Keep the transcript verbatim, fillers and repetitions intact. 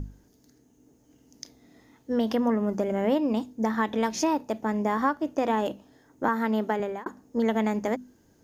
මේකේ මුළු මුදලම වෙන්නේ දහඅට ලක්ෂ හැත්තෑ පන්දාහක් විතරයි. වාහනේ බලලා මිල ගණන් තව